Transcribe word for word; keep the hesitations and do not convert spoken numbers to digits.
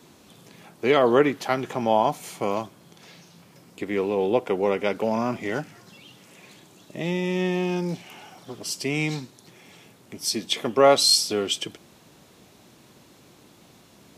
They are ready, time to come off. Uh, give you a little look at what I got going on here. And a little steam. You can see the chicken breasts. There's two